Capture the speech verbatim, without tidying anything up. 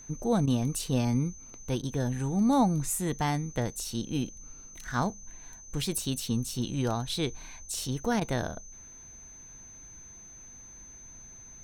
过年前的一个如梦似般的奇遇。好，不是奇情奇遇哦，是奇怪的